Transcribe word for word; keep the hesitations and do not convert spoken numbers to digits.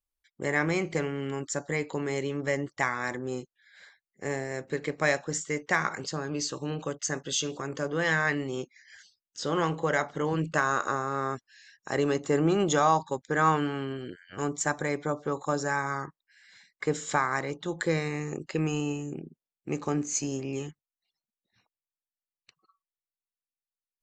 Veramente non, non saprei come reinventarmi, eh, perché poi a quest'età, insomma, visto comunque ho sempre cinquantadue anni, sono ancora pronta a, a rimettermi in gioco, però mm, non saprei proprio cosa che fare. Tu che, che mi, mi consigli?